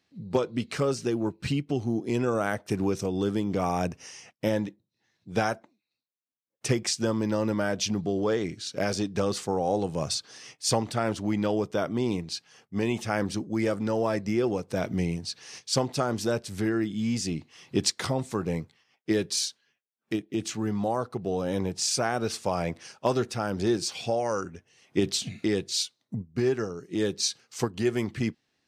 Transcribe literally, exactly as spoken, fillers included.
but because they were people who interacted with a living God, and that takes them in unimaginable ways, as it does for all of us. Sometimes we know what that means. Many times we have no idea what that means. Sometimes that's very easy. It's comforting. It's it, it's remarkable, and it's satisfying. Other times it's hard. It's it's bitter. It's forgiving people